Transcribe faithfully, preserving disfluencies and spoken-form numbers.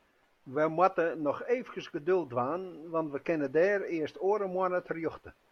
We moatte noch eefkes geduld dwaan, want we kinne dêr earst oare moanne terjochte.